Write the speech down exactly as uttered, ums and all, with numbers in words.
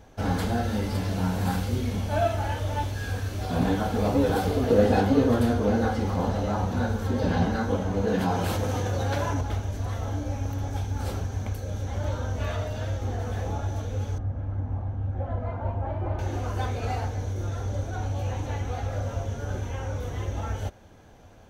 ได้ในจินตนาการที่นะครับเราเพื่อเปิดสถานที่ก่อนนะครับเปิดนำสิ่งของสำหรับท่านที่จะหน้าบนของเราเลยครับ